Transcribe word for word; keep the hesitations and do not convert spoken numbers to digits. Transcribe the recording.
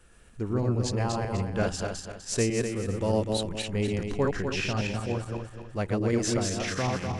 The room was now in dust, save for the bulbs which made the portrait shine forth like a wayside shrine